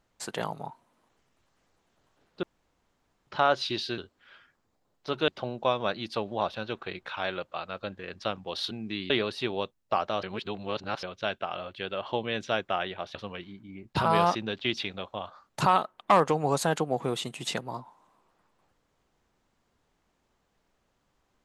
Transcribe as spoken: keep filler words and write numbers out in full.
是这样吗？对，它其实这个通关完一周目好像就可以开了吧？那个连战模式，你这游戏我打到全部都模式，那时候再打了，我觉得后面再打也好像什么意义。它没有新的剧情的话，它二周目和三周目会有新剧情吗？